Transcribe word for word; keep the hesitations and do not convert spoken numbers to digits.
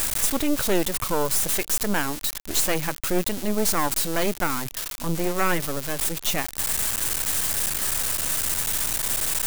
This would include, of course, the fixed amount which they had prudently resolved to lay by on the arrival of every cheque.